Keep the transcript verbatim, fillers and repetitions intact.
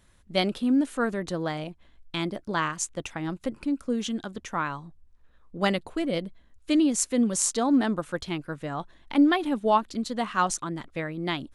Then came the further delay, and at last the triumphant conclusion of the trial. When acquitted, Phineas Finn was still member for Tankerville and might have walked into the House on that very night.